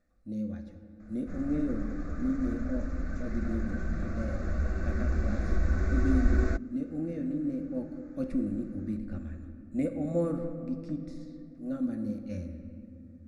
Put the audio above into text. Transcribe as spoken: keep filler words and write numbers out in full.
Ne wacho, ne ong'eyo ni ne ok odhi bedo maber kaka kwaye, to bende ne ong'eyo ni ne ok ochuno ni obed kamano. Ne omor gi kit ng'ama ne en.